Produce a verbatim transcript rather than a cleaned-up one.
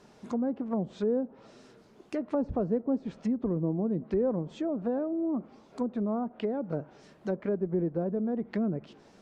Como é que vão ser? O que é que vai se fazer com esses títulos no mundo inteiro se houver uma, continuar a queda da credibilidade americana?